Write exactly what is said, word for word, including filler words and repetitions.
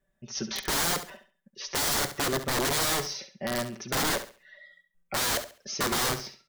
subscribe, stay active with my videos, and that's about it. Alright, see you guys.